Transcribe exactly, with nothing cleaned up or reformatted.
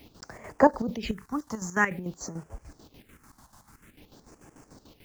как вытащить пульт из задницы